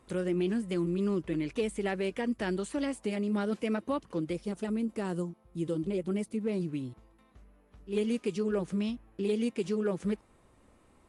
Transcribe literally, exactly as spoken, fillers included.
Tro de menos de un minuto en el que se la ve cantando sola este animado tema pop con deje aflamencado, y Don't Need Honesty Baby. Lily que you love me, Lily que you love me.